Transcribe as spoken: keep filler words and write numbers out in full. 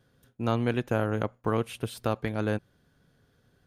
non-military approach to stopping Allende.